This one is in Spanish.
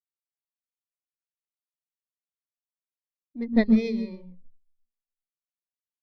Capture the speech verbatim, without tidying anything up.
Me sale.